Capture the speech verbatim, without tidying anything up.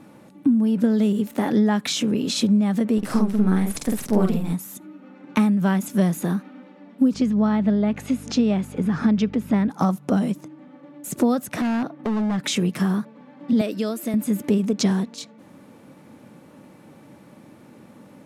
We believe that luxury should never be compromised for sportiness, and vice versa, which is why the Lexus G S is one hundred percent of both. Sports car or luxury car, let your senses be the judge.